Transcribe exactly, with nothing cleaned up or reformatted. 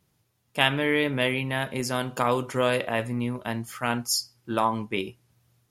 Camere Marina is on Cowdroy Avenue and fronts Long Bay.